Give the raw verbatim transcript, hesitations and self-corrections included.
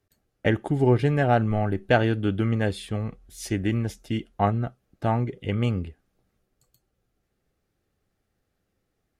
Elle couvre généralement les périodes de domination ces dynasties Han, Tang et Ming.